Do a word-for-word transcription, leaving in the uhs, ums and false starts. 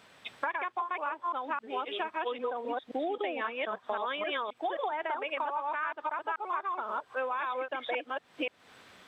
para que a população veja um estudo, uma campanha, como é também colocada para a população. Eu acho que também nós temos